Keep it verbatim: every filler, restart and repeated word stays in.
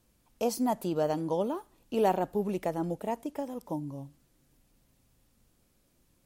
És nativa d'Angola i la República Democràtica del Congo.